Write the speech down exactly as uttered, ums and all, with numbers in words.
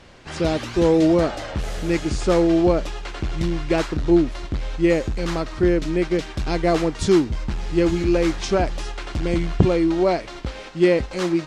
So I throw up, nigga, so what? You got the booth. Yeah, in my crib, nigga, I got one too. Yeah, we lay tracks. Man, you play whack. Yeah, and we